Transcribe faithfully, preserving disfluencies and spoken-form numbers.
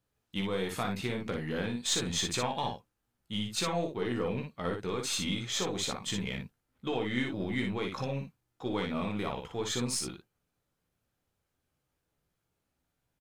因为梵天本人甚是骄傲，以骄为荣而得其受享之年，落于五蕴未空，故未能了脱生死。